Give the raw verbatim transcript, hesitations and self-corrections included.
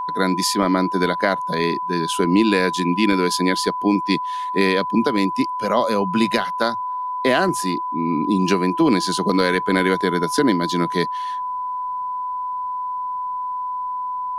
grandissima amante della carta e delle sue mille agendine dove segnarsi appunti e appuntamenti, però è obbligata, e anzi in gioventù, nel senso quando eri appena arrivata in redazione immagino che